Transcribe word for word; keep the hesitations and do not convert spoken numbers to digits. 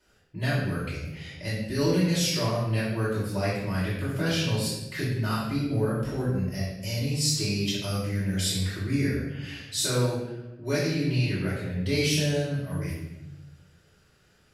Networking and building a strong network of like minded professionals could not be more important at any stage of your nursing career. So, whether you need a recommendation, a